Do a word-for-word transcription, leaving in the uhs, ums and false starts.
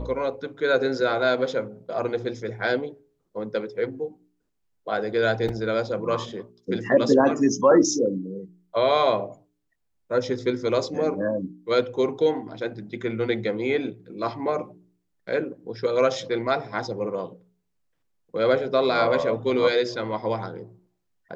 مكرونة الطيب كده هتنزل عليها يا باشا بقرن فلفل حامي لو أنت بتحبه. بعد كده هتنزل يا باشا برشة فلفل بتحب أسمر. الاكل سبايسي ولا ايه؟ آه رشة فلفل أسمر، تمام. شوية كركم عشان تديك اللون الجميل الأحمر. حلو. وشوية رشة الملح حسب الرغبة. ويا باشا طلع يا باشا اه وكله وهي لسه محوحة كده.